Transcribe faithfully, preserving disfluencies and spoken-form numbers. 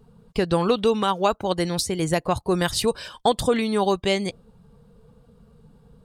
dans l'Odo-Marois pour dénoncer les accords commerciaux entre l'Union européenne